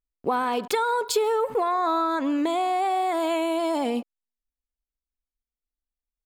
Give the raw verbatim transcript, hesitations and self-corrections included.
Why don't you want me?